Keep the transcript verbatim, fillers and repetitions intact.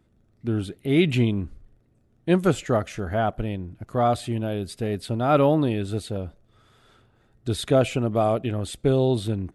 there's aging infrastructure happening across the United States. So not only is this a discussion about, you know, spills and